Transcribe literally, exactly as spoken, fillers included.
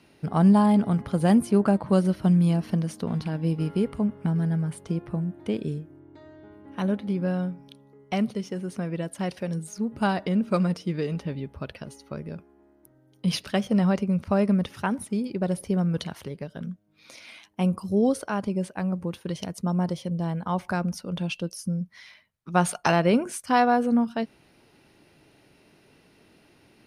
Online- und Präsenz-Yoga-Kurse von mir findest du unter w w w punkt mama namaste punkt d e. Hallo du Liebe, endlich ist es mal wieder Zeit für eine super informative Interview-Podcast-Folge. Ich spreche in der heutigen Folge mit Franzi über das Thema Mütterpflegerin. Ein großartiges Angebot für dich als Mama, dich in deinen Aufgaben zu unterstützen, was allerdings teilweise noch recht